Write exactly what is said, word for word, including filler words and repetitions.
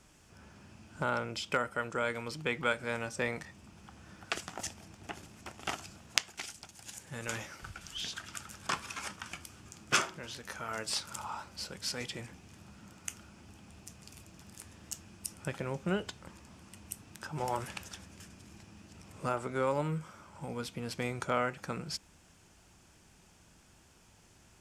And Dark Arm Dragon was big back then, I think. Anyway, there's the cards. Oh, so exciting. If I can open it. Come on. Lava Golem, always been his main card, comes